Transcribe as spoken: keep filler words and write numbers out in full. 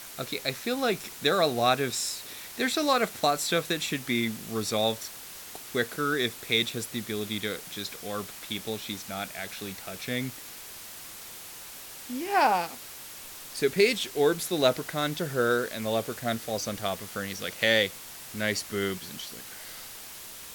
Okay, I feel like there are a lot of... There's a lot of plot stuff that should be resolved quicker if Paige has the ability to just orb people she's not actually touching. Yeah. So Paige orbs the leprechaun to her, and the leprechaun falls on top of her, and he's like, hey, nice boobs. And she's like,